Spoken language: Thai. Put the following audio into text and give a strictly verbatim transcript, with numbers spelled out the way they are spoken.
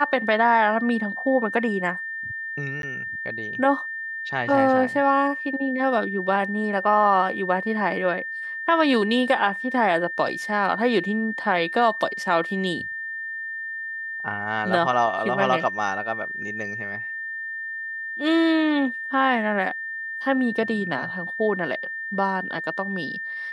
ถ้าเป็นไปได้แล้วมีทั้งคู่มันก็ดีนะอืมก็ดีเนอะใช่เออใช่ใช่ใช่ว่าที่นี่ถ้าแบบอยู่บ้านนี่แล้วก็อยู่บ้านที่ไทยด้วยถ้ามาอยู่นี่ก็อาที่ไทยอาจจะปล่อยเช่าถ้าอยู่ที่ไทยก็ปล่อยเช่าที่นี่อ่าแล้วเนอะพอเราแล้วพอเราคิดว่าไงกลับมาแล้วก็แบบนิดนึงใช่ไหมอืมใช่นั่นแหละถ้ามีก็ดีนะทั้งคู่นั่นแหละบ้านอาจก็ต้องมี